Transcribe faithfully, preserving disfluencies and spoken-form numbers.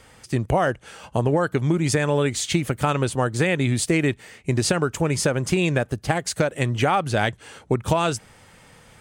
in part on the work of Moody's Analytics chief economist Mark Zandi, who stated in December twenty seventeen that the Tax Cut and Jobs Act would cause